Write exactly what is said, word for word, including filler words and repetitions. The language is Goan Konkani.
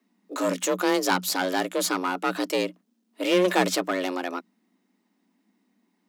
घरच्यो कांय जापसालदारक्यो सांबाळपा खातीर रीण काडचें पडलें मरे म्हाका.